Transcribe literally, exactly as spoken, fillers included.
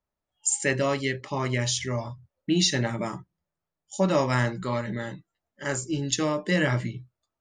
صدای پایش را می شنوم. خداوندگار من، از اینجا برویم.